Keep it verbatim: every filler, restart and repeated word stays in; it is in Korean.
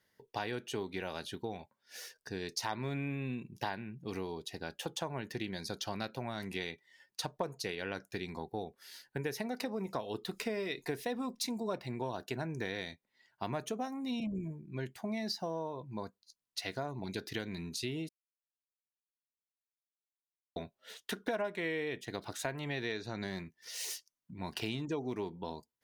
바이오 쪽이라 가지고 그 자문단으로 제가 초청을 드리면서 전화 통화한 게 첫 번째 연락드린 거고, 근데 생각해보니까 어떻게 그 페북 친구가 된 것 같긴 한데 아마 쪼박님을 통해서 뭐 제가 먼저 드렸는지, 어, 특별하게 제가 박사님에 대해서는 뭐 개인적으로 뭐